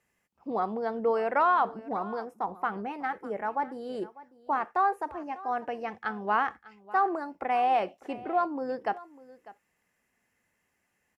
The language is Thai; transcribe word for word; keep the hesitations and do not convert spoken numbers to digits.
หัวเมืองโดยรอบหัวเมืองสองฝั่งแม่น้ำอิราวดีกวาดต้อนทรัพยากรไปยังอังวะเจ้าเมืองแปรคิดร่วมมือกับ